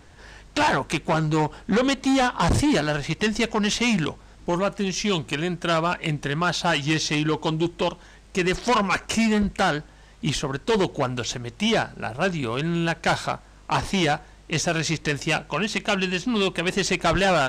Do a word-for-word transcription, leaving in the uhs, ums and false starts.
Claro que cuando lo metía hacía la resistencia con ese hilo por la tensión que le entraba entre masa y ese hilo conductor, que de forma accidental y sobre todo cuando se metía la radio en la caja hacía esa resistencia con ese cable desnudo, que a veces se cableaba